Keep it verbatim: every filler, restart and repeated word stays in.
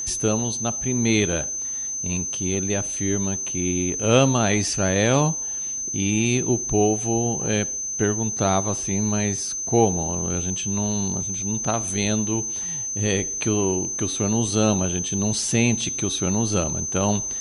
Estamos na primeira, em que ele afirma que ama a Israel, e o povo é, perguntava assim, mas como? A gente não a gente não está vendo é, que, o, que o Senhor nos ama, a gente não sente que o Senhor nos ama. Então,